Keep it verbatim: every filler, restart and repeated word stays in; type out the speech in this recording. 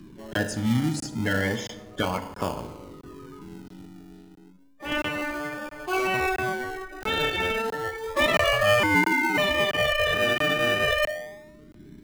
That's muse nourish dot com.